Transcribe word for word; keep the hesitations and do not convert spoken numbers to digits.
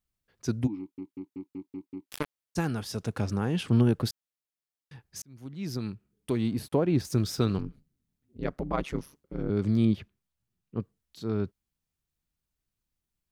Це дуже сцена вся така, знаєш, воно якось символізм тої історії з цим сином. Я побачив, е, в ній от, е